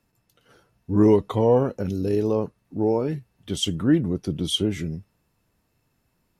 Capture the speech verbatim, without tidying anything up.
Rua Kar and Leela Roy disagreed with the decision.